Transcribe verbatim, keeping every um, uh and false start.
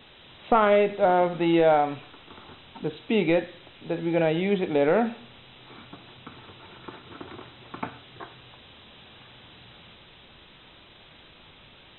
side of the um, the spigot that we're gonna use it later.